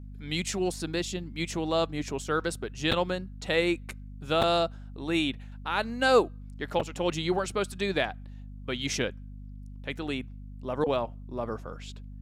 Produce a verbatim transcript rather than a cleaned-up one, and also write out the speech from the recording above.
mutual submission, mutual love, mutual service. But gentlemen, take the lead. I know your culture told you you weren't supposed to do that, but you should. Take the lead. Love her well. Love her first.